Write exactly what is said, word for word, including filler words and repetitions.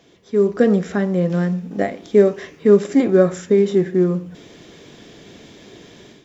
he will 跟你翻脸 [one] like he will he will flip your face with you